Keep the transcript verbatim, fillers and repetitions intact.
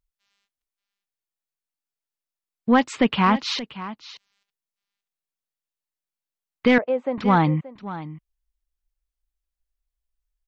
What's the catch? What's the catch? There isn't one. There isn't one.